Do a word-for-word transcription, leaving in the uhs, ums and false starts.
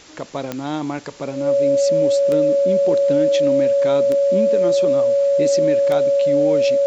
Paraná, a marca Paraná vem se mostrando importante no mercado internacional. Esse mercado que hoje